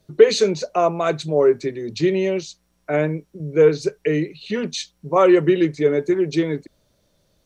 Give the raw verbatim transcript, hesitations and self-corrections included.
Patients are much more heterogeneous, and there's a huge variability and heterogeneity